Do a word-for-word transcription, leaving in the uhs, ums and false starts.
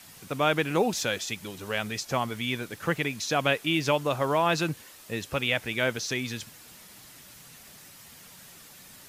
At the moment, it also signals around this time of year that the cricketing summer is on the horizon. There's plenty happening overseas as